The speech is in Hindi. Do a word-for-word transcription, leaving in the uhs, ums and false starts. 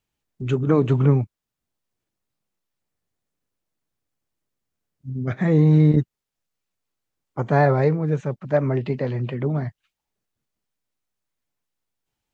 जुगनू जुगनू। भाई पता है भाई, मुझे सब पता है, मल्टी टैलेंटेड हूँ मैं।